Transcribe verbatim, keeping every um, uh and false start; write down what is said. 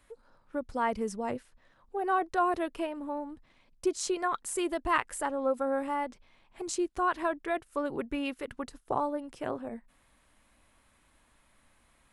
replied his wife. "When our daughter came home, did she not see the pack saddle over her head? And she thought how dreadful it would be if it were to fall and kill her."